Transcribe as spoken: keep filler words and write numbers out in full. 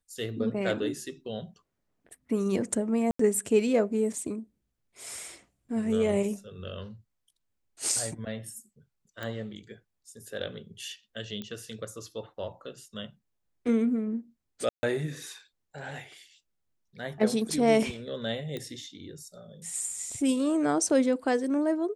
ser bancado a É, esse ponto. sim, eu também às vezes queria alguém assim. Ai, ai. Nossa, não. Ai, mas. Ai, amiga, sinceramente. A gente, assim, com essas fofocas, né? Uhum. Mas. Ai. Ai, A tá um gente é. friozinho, né? Esses dias, ai. Sim, nossa, hoje eu quase não levantei.